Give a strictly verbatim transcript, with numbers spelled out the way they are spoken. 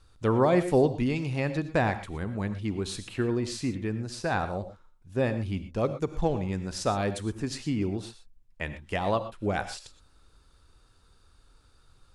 the rifle being handed back to him when he was securely seated in the saddle. Then he dug the pony in the sides with his heels and galloped west.